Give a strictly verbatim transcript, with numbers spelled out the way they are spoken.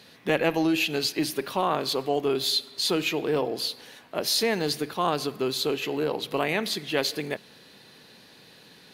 that evolution is, is the cause of all those social ills. Uh, sin is the cause of those social ills. But I am suggesting that